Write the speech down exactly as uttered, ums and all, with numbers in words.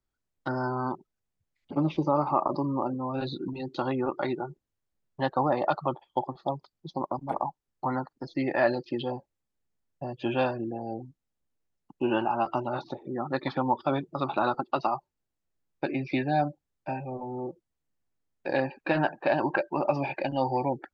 آه، أنا في صراحة أظن أنه جزء من التغير أيضا. هناك وعي أكبر بحقوق الفرد خصوصا المرأة. وهناك تسيير أعلى تجاه آه، تجاه ال- تجاه العلاقات غير الصحية، لكن في المقابل أصبحت العلاقات أضعف. فالالتزام آه، آه، كان كان وك- وأصبح كأنه هروب.